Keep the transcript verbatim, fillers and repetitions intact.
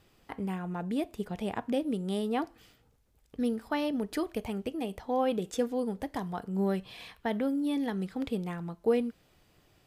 Bạn nào mà biết thì có thể update mình nghe nhé. Mình khoe một chút cái thành tích này thôi để chia vui cùng tất cả mọi người. Và đương nhiên là mình không thể nào mà quên